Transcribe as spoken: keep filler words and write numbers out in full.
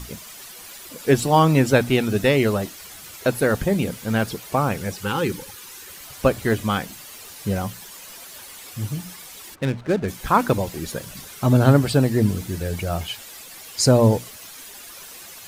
As long as at the end of the day, you're like, that's their opinion, and that's fine. That's valuable. But here's mine, you know? Mm-hmm. And it's good to talk about these things. I'm in one hundred percent agreement with you there, Josh. So